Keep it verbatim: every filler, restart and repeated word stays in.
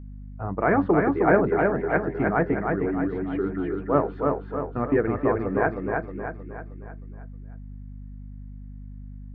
Um, but I also look at the island. Island. That's a team I think I think really surgery as well. Well, well. I don't know if you have any thoughts on that.